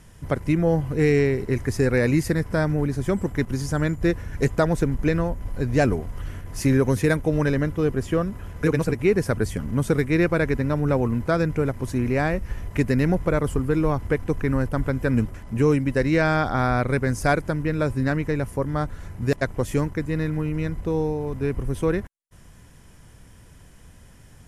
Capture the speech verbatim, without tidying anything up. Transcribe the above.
Partimos eh, el que se realice en esta movilización porque precisamente estamos en pleno eh, diálogo. Si lo consideran como un elemento de presión, creo que no se requiere esa presión, no se requiere para que tengamos la voluntad dentro de las posibilidades que tenemos para resolver los aspectos que nos están planteando. Yo invitaría a repensar también las dinámicas y las formas de actuación que tiene el movimiento de profesores.